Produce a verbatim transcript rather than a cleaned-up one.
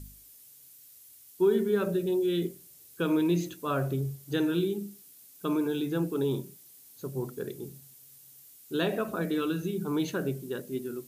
कोई भी आप देखेंगे कम्युनिस्ट पार्टी जनरली कम्युनलिज्म को नहीं सपोर्ट करेगी। लैक ऑफ आइडियोलॉजी हमेशा देखी जाती है जो लोग